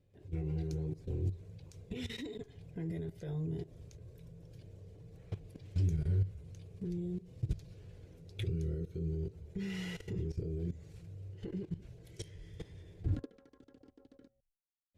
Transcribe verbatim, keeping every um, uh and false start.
I don't know what I'm filming. I'm gonna film it. You are? Yeah. You are filming it. Something.